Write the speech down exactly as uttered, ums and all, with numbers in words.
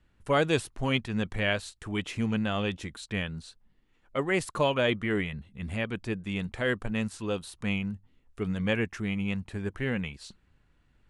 farthest point in the past to which human knowledge extends, a race called Iberian inhabited the entire peninsula of Spain from the Mediterranean to the Pyrenees.